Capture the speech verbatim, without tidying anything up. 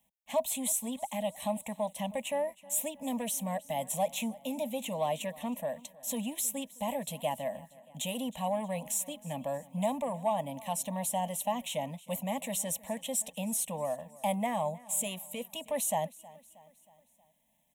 Helps you sleep at a comfortable temperature? Sleep Number smart beds let you individualize your comfort, so you sleep better together. J D Power ranks Sleep Number number one in customer satisfaction with mattresses purchased in-store. And now, save fifty percent.